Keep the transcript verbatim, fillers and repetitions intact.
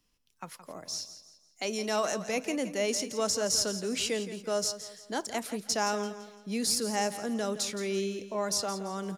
Of course. And you know, back in the days it was a solution because not every town used to have a notary or someone